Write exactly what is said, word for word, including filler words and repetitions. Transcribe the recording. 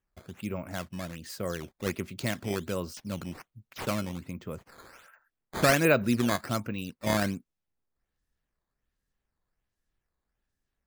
Like, you don't have money. Sorry. Like, if you can't pay your bills, nobody's done anything to us. So I ended up leaving that company, and